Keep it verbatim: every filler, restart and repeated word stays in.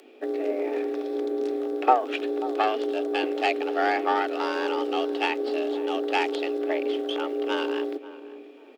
Post, Post has been taking a very hard line on no taxes, no tax increase for some time.